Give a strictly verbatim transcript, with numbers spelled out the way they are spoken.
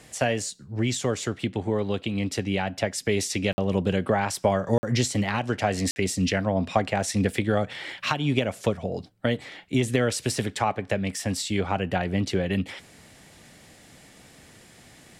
size resource for people who are looking into the ad tech space to get a little bit of grasp, or, or just an advertising space in general and podcasting to figure out how do you get a foothold, right? Is there a specific topic that makes sense to you, how to dive into it? And